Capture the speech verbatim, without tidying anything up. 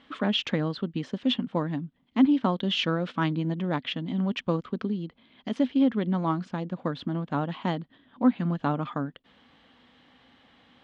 fresh trails would be sufficient for him, and he felt as sure of finding the direction in which both would lead as if he had ridden alongside the horseman without a head, or him without a heart.